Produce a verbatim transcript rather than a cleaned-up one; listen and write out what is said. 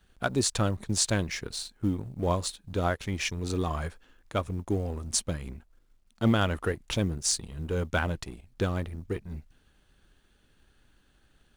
At this time Constantius, who, whilst Diocletian was alive, governed Gaul and Spain, a man of great clemency and urbanity, died in Britain.